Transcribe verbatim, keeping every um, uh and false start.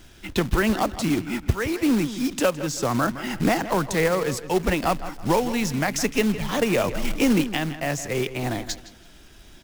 To bring up to you, braving the heat of the summer, Matt Orteo is opening up Rolly's Mexican Patio in the M S A Annex.